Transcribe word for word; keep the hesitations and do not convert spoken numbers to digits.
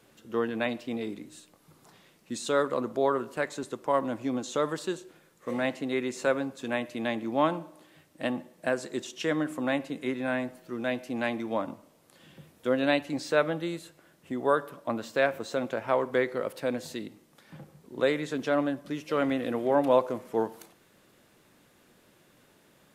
during the nineteen eighties. He served on the board of the Texas Department of Human Services from nineteen eighty-seven to nineteen ninety-one, and as its chairman from nineteen eighty-nine through nineteen ninety-one. During the nineteen seventies, he worked on the staff of Senator Howard Baker of Tennessee. Ladies and gentlemen, please join me in a warm welcome for